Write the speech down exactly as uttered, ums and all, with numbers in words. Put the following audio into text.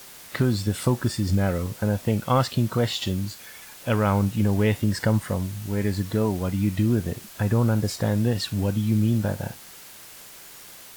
because the focus is narrow. And I think asking questions around, you know, where things come from, where does it go, what do you do with it, I don't understand this, what do you mean by that?